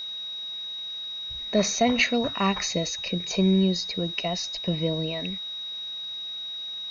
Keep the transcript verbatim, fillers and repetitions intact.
The central axis continues to a guest pavilion.